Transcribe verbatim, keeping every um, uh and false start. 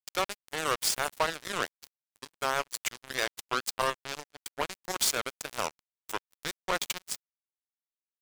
Stunning pair of sapphire earrings. Blue Nile's jewelry experts are available twenty-four seven to help. For big questions,